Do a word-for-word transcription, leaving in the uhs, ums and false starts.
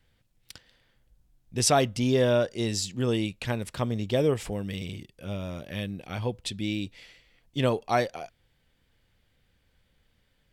this idea is really kind of coming together for me. Uh, and I hope to be, you know, I, I